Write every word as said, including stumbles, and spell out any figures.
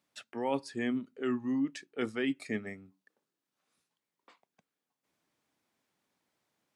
It brought him a rude awakening.